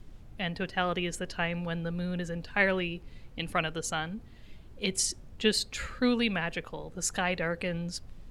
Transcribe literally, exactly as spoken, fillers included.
and totality is the time when the moon is entirely in front of the sun. It's just truly magical. The sky darkens,